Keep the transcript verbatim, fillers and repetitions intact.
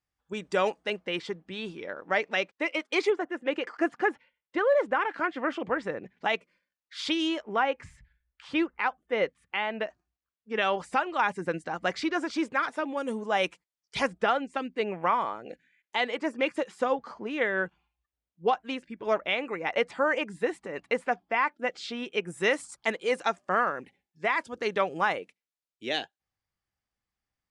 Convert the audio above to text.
we don't think they should be here, right? Like, th- it, issues like this make it, because because Dylan is not a controversial person. Like, she likes cute outfits and, you know, sunglasses and stuff. Like, she doesn't, she's not someone who, like, has done something wrong. And it just makes it so clear what these people are angry at. It's her existence. It's the fact that she exists and is affirmed. That's what they don't like. Yeah.